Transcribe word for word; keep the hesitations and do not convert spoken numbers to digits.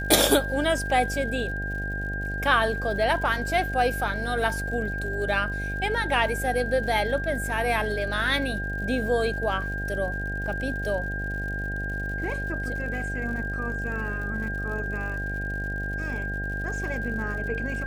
una specie di calco della pancia e poi fanno la scultura. E magari sarebbe bello pensare alle mani di voi quattro, capito? Questo potrebbe essere una cosa, una cosa, eh, non sarebbe male, perché noi siamo